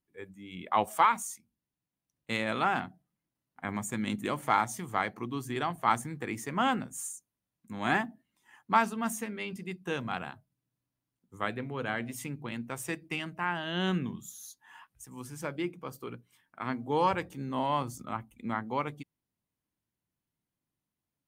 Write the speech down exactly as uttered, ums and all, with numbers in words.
de alface, ela, uma semente de alface vai produzir alface em três semanas, não é? Mas uma semente de tâmara vai demorar de cinquenta a setenta anos. Se você sabia que, pastora, agora que nós, agora que